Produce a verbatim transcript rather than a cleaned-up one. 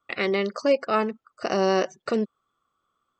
and then click on uh, con